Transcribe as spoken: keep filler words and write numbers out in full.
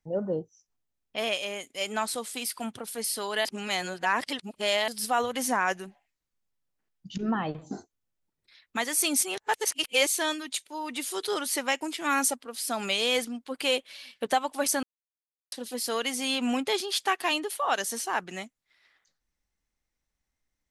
Meu Deus. É, é, é nosso ofício como professora, menos, dá aquele é desvalorizado. Demais. Mas assim, sim, pensando, tipo, de futuro, você vai continuar nessa profissão mesmo? Porque eu tava conversando com os professores e muita gente tá caindo fora, você sabe, né?